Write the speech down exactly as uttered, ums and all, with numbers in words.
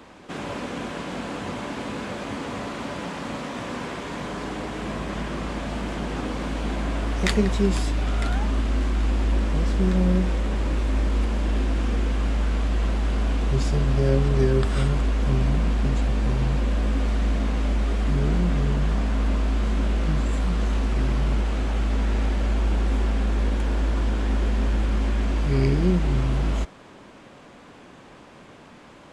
Apple juice.